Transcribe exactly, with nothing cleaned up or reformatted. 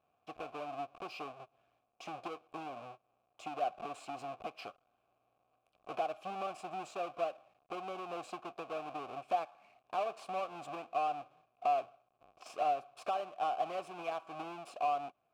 if they're going to be pushing to get in to that postseason picture. They've got a few months to do so, but they made it no secret they're going to do it. In fact, Alex Martins went on uh, uh, Scott uh, Inez in the afternoons on